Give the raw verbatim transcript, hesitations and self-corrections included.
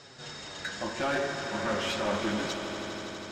Okay, we're going to start doing this.